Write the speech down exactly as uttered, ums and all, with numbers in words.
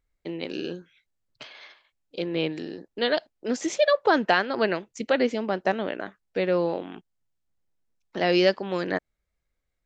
en el, en el, no era, no sé si era un pantano, bueno, sí parecía un pantano, ¿verdad? Pero mm, la vida como en